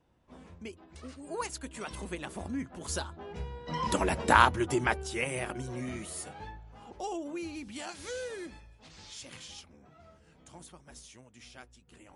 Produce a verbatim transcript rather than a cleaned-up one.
Mais où est-ce que tu as trouvé la formule pour ça? Dans la table des matières, Minus. Oh oui, bien vu. Cherchons. Transformation du chat tigré en